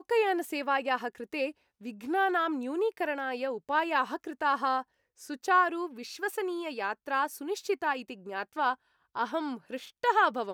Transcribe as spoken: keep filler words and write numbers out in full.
लोकयानसेवायाः कृते विघ्नानां न्यूनीकरणाय उपायाः कृताः, सुचारु विश्वसनीययात्रा सुनिश्चिता इति ज्ञात्वा अहं हृष्टः अभवम्।